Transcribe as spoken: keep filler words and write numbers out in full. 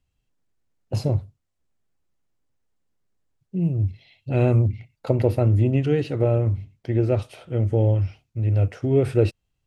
Achso. Hm. Ähm, kommt drauf an, wie niedrig, aber wie gesagt, irgendwo in die Natur, vielleicht